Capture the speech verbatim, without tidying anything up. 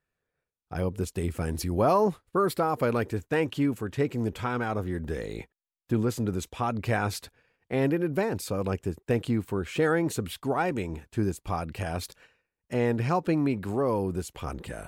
I hope this day finds you well. First off, I'd like to thank you for taking the time out of your day to listen to this podcast. And in advance, I'd like to thank you for sharing, subscribing to this podcast, and helping me grow this podcast.